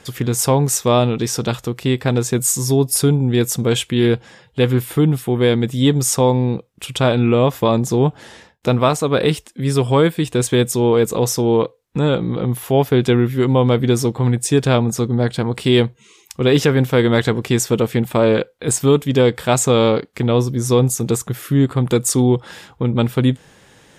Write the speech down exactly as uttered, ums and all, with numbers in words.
so viele Songs waren und ich so dachte, okay, kann das jetzt so zünden wie jetzt zum Beispiel Level fünf, wo wir mit jedem Song total in Love waren, so. Dann war es aber echt wie so häufig, dass wir jetzt so, jetzt auch so, ne, im, im Vorfeld der Review immer mal wieder so kommuniziert haben und so gemerkt haben, okay, oder ich auf jeden Fall gemerkt habe, okay, es wird auf jeden Fall, es wird wieder krasser, genauso wie sonst und das Gefühl kommt dazu und man verliebt